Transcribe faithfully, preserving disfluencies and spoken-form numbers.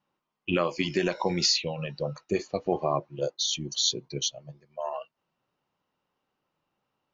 L'avis de la commission est donc défavorable sur ces deux amendements.